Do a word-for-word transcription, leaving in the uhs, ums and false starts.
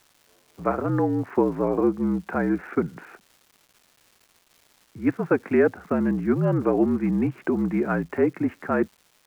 Warnung vor Sorgen Teil fünf. Jesus erklärt seinen Jüngern, warum sie nicht um die Alltäglichkeit